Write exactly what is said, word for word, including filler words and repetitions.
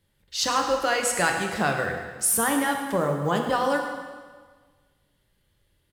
Shopify's got you covered. Sign up for a one dollar